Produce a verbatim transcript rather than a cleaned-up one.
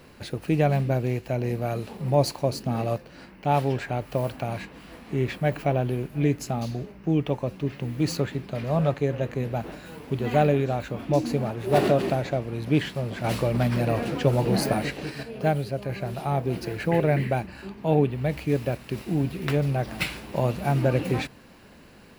Sok figyelembevételével, maszkhasználat, távolságtartás és megfelelő létszámú pultokat tudtunk biztosítani annak érdekében, hogy az előírások maximális betartásával és biztonsággal menjen a csomagosztás. Természetesen á bé cé sorrendben, ahogy meghirdettük, úgy jönnek az emberek is.